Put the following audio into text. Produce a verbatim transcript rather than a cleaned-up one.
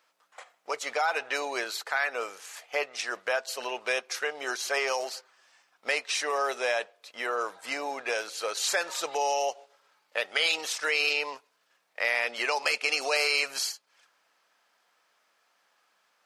What you got to do is kind of hedge your bets a little bit, trim your sails, make sure that you're viewed as uh, sensible and mainstream, and you don't make any waves.